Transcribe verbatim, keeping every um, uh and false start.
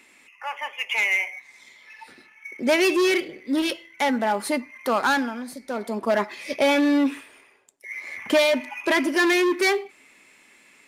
Cosa succede? Devi dirgli... Eh, bravo, si è tolto. Ah no, non si è tolto ancora. Ehm, che praticamente